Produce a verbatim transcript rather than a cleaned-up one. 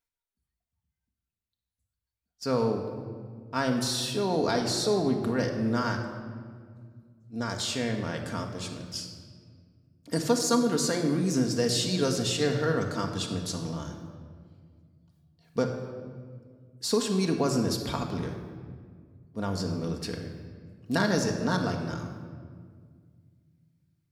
So I'm so I so regret not not sharing my accomplishments. And for some of the same reasons that she doesn't share her accomplishments online. But social media wasn't as popular when I was in the military. Not as it, not like now.